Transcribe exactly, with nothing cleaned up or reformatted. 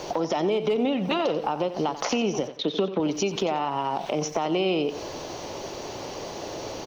aux années deux mille deux, avec la crise sociopolitique qui a installé